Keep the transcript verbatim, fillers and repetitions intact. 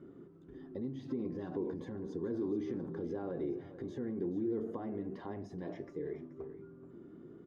An interesting example concerns the resolution of causality concerning the Wheeler-Feynman time-symmetric theory.